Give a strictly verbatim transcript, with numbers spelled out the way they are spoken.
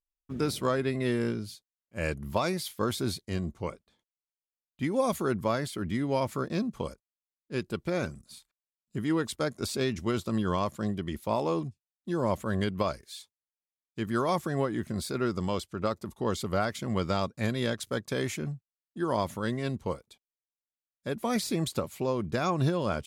This writing is Advice versus Input. Do you offer advice or do you offer input? It depends. If you expect the sage wisdom you're offering to be followed, you're offering advice. If you're offering what you consider the most productive course of action without any expectation, you're offering input. Advice seems to flow downhill at